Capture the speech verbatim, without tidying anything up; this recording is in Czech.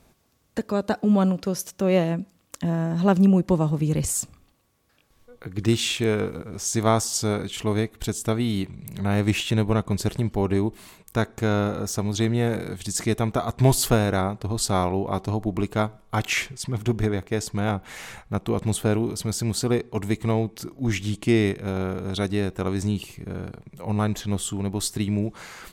Taková ta umanutost, to je hlavní můj povahový rys. Když si vás člověk představí na jevišti nebo na koncertním pódiu, tak samozřejmě vždycky je tam ta atmosféra toho sálu a toho publika, ač jsme v době, v jaké jsme, a na tu atmosféru jsme si museli odvyknout už díky řadě televizních online přenosů nebo streamů.